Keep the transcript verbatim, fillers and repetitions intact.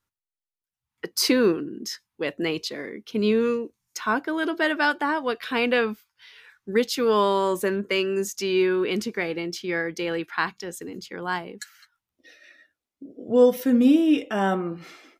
attuned with nature. Can you talk a little bit about that? What kind of rituals and things do you integrate into your daily practice and into your life? Well, for me, um,